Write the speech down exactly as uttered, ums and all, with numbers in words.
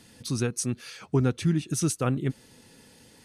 zu setzen. Und natürlich ist es dann eben